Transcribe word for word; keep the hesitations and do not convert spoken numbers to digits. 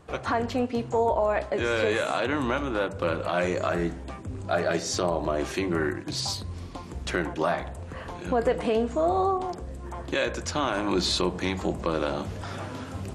punching people or it's yeah, just... Yeah, I don't remember that, but I, I, I, I saw my fingers turn black. Yeah. Was it painful? Yeah, at the time it was so painful, but uh,